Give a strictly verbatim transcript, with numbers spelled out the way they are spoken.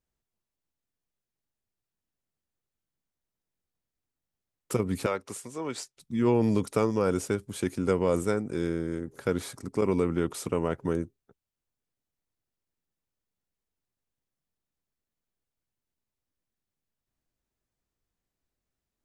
Tabii ki haklısınız ama işte yoğunluktan maalesef bu şekilde bazen e, karışıklıklar olabiliyor, kusura bakmayın.